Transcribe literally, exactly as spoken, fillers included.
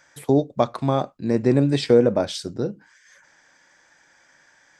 Soğuk bakma nedenim de şöyle başladı.